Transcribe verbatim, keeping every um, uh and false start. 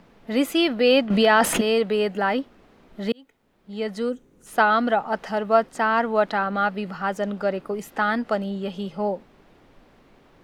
ऋषि वेद व्यासले वेदलाई ऋग, यजुर, साम र अथर्व चारवटामा विभाजन गरेको स्थान पनि यही हो।